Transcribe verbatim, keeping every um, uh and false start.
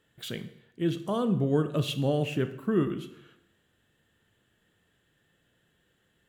is on board a small ship cruise.